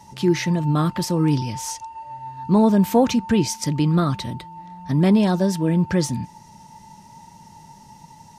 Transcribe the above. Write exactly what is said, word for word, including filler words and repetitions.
execution of Marcus Aurelius. More than forty priests had been martyred, and many others were in prison.